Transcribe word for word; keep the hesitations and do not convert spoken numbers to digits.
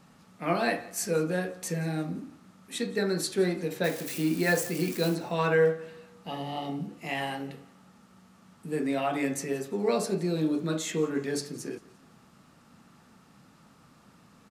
All right, so that um, should demonstrate the effect of heat. Yes, the heat gun's hotter, um, and than the audience is, but we're also dealing with much shorter distances.